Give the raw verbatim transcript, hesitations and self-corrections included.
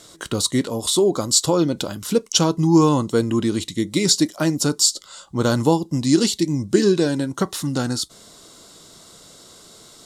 Das geht auch so ganz toll mit einem Flipchart nur, und wenn du die richtige Gestik einsetzt und mit deinen Worten die richtigen Bilder in den Köpfen deines